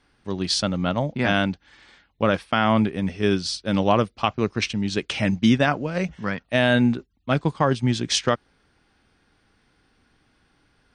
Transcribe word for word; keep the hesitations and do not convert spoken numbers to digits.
overly sentimental. Yeah. And what I found in his, and a lot of popular Christian music can be that way. Right. And Michael Card's music struck